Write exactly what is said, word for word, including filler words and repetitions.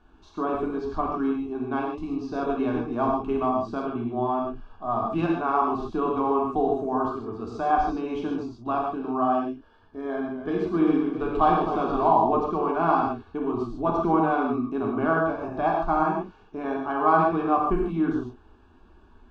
strife in this country in nineteen seventy. I think the album came out in seventy-one. Uh, Vietnam was still going full force. There was assassinations left and right. And basically, the title says it all. What's going on? It was what's going on in America at that time. And ironically enough, fifty years